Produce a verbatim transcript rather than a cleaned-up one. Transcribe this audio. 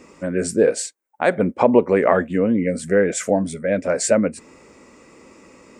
and is this. I've been publicly arguing against various forms of anti-Semitism